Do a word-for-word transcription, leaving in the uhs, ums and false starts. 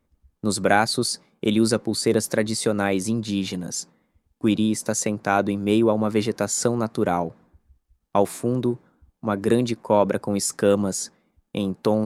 Nos braços, ele usa pulseiras tradicionais indígenas. Quiri está sentado em meio a uma vegetação natural. Ao fundo, uma grande cobra com escamas, em tom